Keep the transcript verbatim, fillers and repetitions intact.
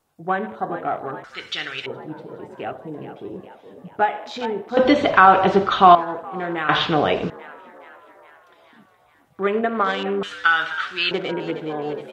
one public artwork that generated utility scale clean energy, but to put this out as a call internationally. Bring the minds of creative individuals